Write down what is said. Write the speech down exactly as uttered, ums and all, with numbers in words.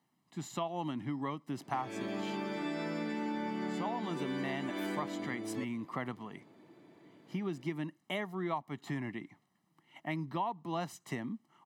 to Solomon, who wrote this passage. Solomon's a man that frustrates me incredibly. He was given every opportunity, and God blessed him